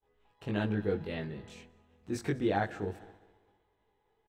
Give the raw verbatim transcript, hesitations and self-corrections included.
can undergo damage. This could be actual